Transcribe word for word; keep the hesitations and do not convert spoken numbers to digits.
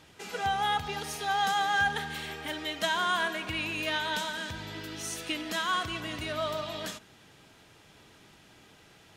Propio sol, él me da alegrías que nadie me dio.